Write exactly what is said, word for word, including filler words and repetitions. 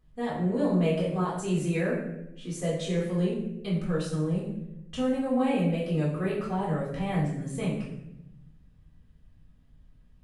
That will make it lots easier, she said cheerfully, impersonally, turning away and making a great clatter of pans in the sink.